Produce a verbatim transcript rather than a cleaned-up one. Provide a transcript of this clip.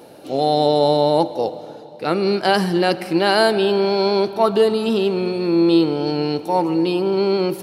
طاق كم أهلكنا من قبلهم من قرن